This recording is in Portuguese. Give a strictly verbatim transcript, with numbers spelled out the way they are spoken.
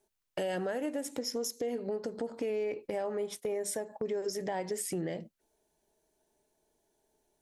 É, a maioria das pessoas pergunta porque realmente tem essa curiosidade assim, né?